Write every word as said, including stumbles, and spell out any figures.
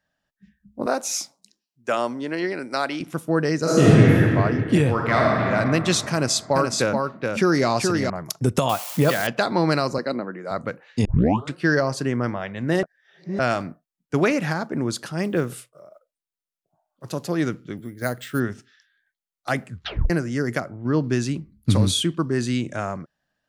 Well, that's dumb. You know, you're going to not eat for four days. That's not good for your body. You can't yeah. work out and do that. And then just kind of sparked, kind of sparked a curiosity, curiosity in my mind. The thought. Yep. Yeah. At that moment, I was like, I'll never do that. But yeah. a curiosity in my mind. And then um, the way it happened was kind of, uh, I'll tell you the, the exact truth. I, end of the year, it got real busy. So mm-hmm. I was super busy. Um,